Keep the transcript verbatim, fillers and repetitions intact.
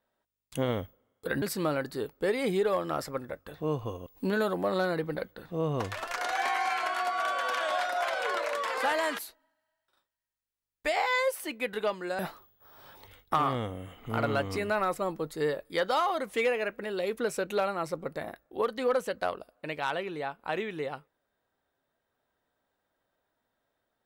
ரெண்டு சினிமா நடிச்சு பெரிய ஹீரோன்னு ஆசைப்பட்டேன் டாக்டர். ஓஹோ. இன்னும் ரொம்ப நல்லா நடிப்பேன் டாக்டர். ஓஹோ. சைலன்ஸ். பேசிக்கிட்டு இருக்கோம்ல. அட லட்சியம் தான் நாசமாக போச்சு. ஏதோ ஒரு ஃபிகரை கரெக்ட் பண்ணி லைஃப்பில் செட்டில் ஆகணும்னு ஆசைப்பட்டேன். ஒருத்தி கூட செட் ஆகல. எனக்கு அழகு இல்லையா, அறிவு இல்லையா?